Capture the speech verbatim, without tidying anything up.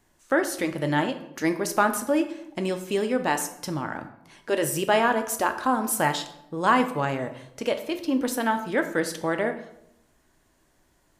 First drink of the night, drink responsibly, and you'll feel your best tomorrow. Go to zbiotics.com slash livewire to get fifteen percent off your first order